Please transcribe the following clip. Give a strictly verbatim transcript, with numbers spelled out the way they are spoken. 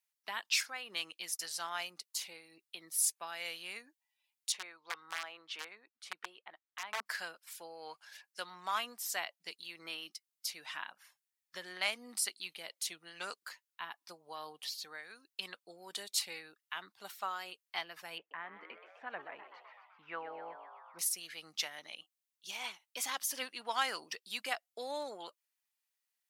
that training is designed to inspire you, to remind you, to be an anchor for the mindset that you need to have, the lens that you get to look at the world through in order to amplify, elevate, and accelerate your receiving journey. Yeah, it's absolutely wild. You get all